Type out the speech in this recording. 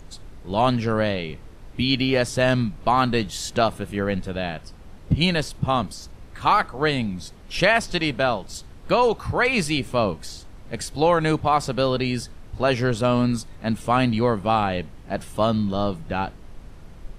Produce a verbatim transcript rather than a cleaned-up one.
lingerie, B D S M bondage stuff if you're into that, penis pumps, cock rings, chastity belts. Go crazy, folks! Explore new possibilities, pleasure zones, and find your vibe at fun love dot com.